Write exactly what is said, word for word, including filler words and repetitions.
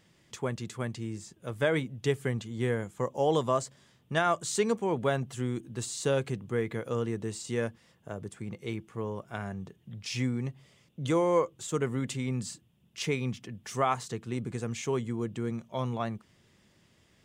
twenty twenty is a very different year for all of us. Now, Singapore went through the circuit breaker earlier this year uh, between April and June. Your sort of routines changed drastically because I'm sure you were doing online.